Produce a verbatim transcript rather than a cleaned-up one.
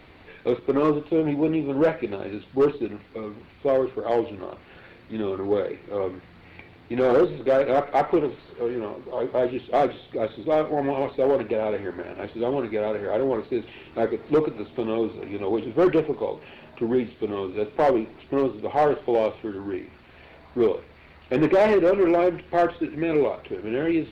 A Spinoza term he wouldn't even recognize. It's worse than uh, flowers for Algernon, you know, in a way. Um, you know, this is a guy, I, I put a, uh, you know, I, I just, I just, I says, I, I, want, I want to get out of here, man. I says, I want to get out of here. I don't want to see this. I could look at the Spinoza, you know, which is very difficult to read Spinoza. That's probably, Spinoza's the hardest philosopher to read, really. And the guy had underlined parts that meant a lot to him. And there he is